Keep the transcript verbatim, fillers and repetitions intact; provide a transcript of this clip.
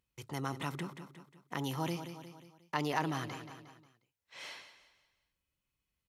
Teď nemám pravdu? Ani hory, ani armády.